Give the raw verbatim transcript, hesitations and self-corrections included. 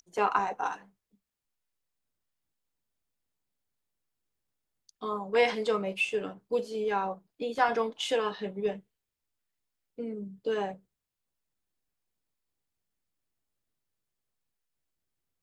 比较爱吧。嗯，我也很久没去了，估计要印象中去了很远。嗯，对。